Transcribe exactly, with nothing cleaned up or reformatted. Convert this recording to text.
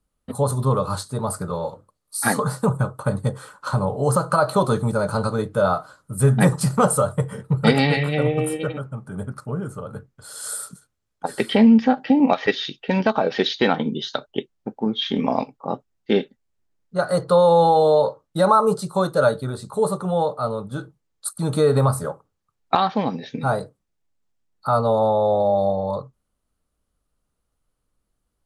高速道路が走っていますけど、はい。それでもやっぱりね、あの、大阪から京都行くみたいな感覚で行ったら、全然はい。違いますわね。丸亀から松ええ、山なんてね、遠いですわね。あれって県ざ、県は接し、県境を接してないんでしたっけ？福島があって、いや、えっと、山道越えたらいけるし、高速も、あの、じゅ、突き抜けれますよ。ああ、そうなんですね。はい。あのー